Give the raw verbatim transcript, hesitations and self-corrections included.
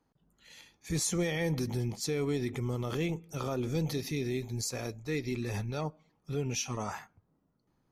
Tiswiɛin d-nettawi deg yimenɣi ɣalbent tid i d-nesɛedday di lehna d unecraḥ.